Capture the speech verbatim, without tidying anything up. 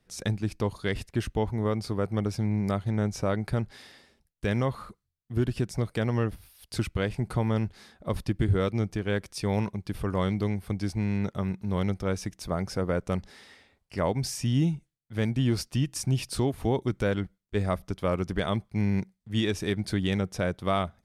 endlich doch recht gesprochen worden, soweit man das im Nachhinein sagen kann. Dennoch würde ich jetzt noch gerne mal zu sprechen kommen auf die Behörden und die Reaktion und die Verleumdung von diesen ähm, neununddreißig Zwangsarbeitern. Glauben Sie, wenn die Justiz nicht so vorurteilbehaftet war oder die Beamten, wie es eben zu jener Zeit war,